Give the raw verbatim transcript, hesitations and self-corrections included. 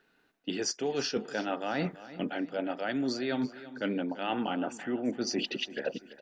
Die historische Brennerei und ein Brennereimuseum können im Rahmen einer Führung besichtigt werden.